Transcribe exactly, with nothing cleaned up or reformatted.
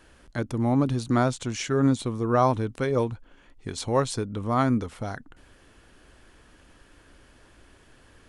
At the moment his master's sureness of the route had failed, his horse had divined the fact.